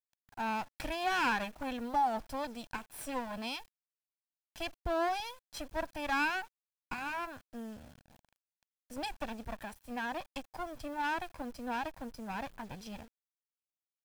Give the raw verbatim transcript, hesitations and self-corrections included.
uh, creare quel moto di azione che poi ci porterà a mh, smettere di procrastinare e continuare, continuare, continuare ad agire.